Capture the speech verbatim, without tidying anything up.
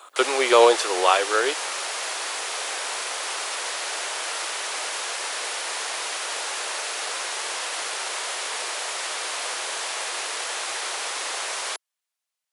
Couldn't we go into the library?